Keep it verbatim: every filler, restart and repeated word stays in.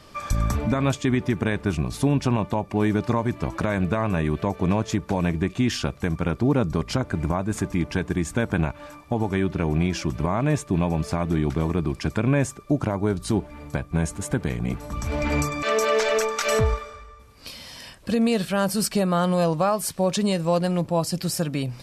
Danas će biti pretežno sunčano, toplo i vetrovito. Krajem dana i u toku noći ponegde kiša. Temperatura do čak dvadeset četiri stepena. Ovoga jutra u Nišu dvanaest, u Novom Sadu i u Beogradu četrnaest, u Kragujevcu petnaest stepeni. Premijer Francuske Manuel Valls počinje dvodnevnu posetu Srbiji.